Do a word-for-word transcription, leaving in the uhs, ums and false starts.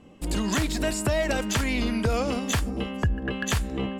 to reach that state I've dreamed of.